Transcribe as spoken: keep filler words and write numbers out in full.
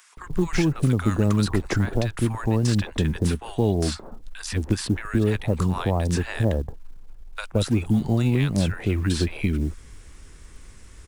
A portion of the garment was contracted for an instant in its fold, as if the spirit had inclined its head. That was the only answer he received.